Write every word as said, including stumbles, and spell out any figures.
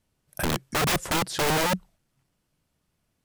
Eine Überfunktion